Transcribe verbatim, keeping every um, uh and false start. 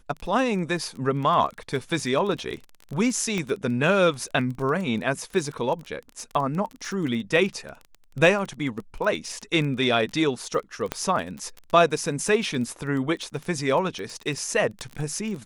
Applying this remark to physiology, we see that the nerves and brain as physical objects are not truly data. They are to be replaced, in the ideal structure of science, by the sensations through which the physiologist is said to perceive